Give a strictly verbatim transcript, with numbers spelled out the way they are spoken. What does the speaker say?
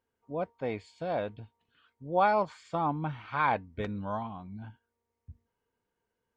what they said, while some had been wrong.